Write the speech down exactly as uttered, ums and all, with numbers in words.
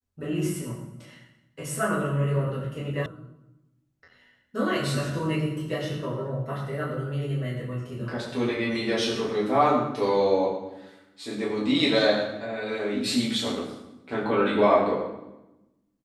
Bellissimo. È strano che non me lo ricordo perché mi piace. Non hai un S- cartone che ti piace proprio, mo, a parte tanto non mi viene in mente poi il titolo. Cartone che mi piace proprio tanto, se devo dire, eh, I Simpson, che ancora li guardo.